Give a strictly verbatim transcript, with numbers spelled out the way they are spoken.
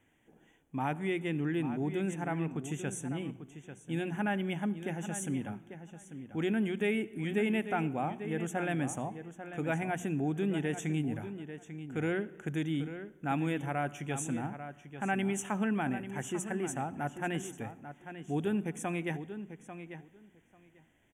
마귀에게 눌린 모든 사람을 고치셨으니 이는 하나님이 함께 하셨습니다. 우리는 유대인, 유대인의 땅과 예루살렘에서 그가 행하신 모든 일의 증인이라. 그를 그들이 나무에 달아 죽였으나 하나님이 사흘 만에 다시 살리사 나타내시되 모든 백성에게